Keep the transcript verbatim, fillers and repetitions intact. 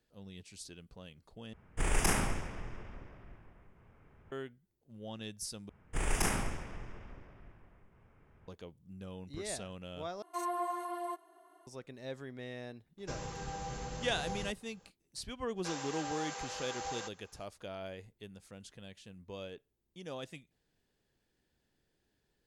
only interested in playing Quinn. Wanted somebody like a known persona. Yeah. Well, I was like an everyman, you know. Yeah, I mean, I think Spielberg was a little worried because Scheider played like a tough guy in The French Connection, but you know, I think